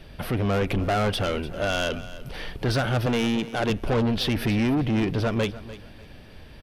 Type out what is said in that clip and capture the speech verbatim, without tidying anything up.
African-American baritone. Uh, does that have any added poignancy for you? Do you, does that make